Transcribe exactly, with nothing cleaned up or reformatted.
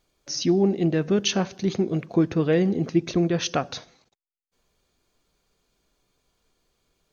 in der wirtschaftlichen und kulturellen Entwicklung der Stadt.